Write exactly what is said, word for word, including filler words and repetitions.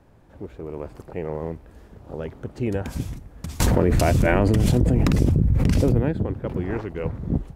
Wish they would have left the paint alone. I like patina twenty-five thousand or something. That was a nice one a couple of years ago.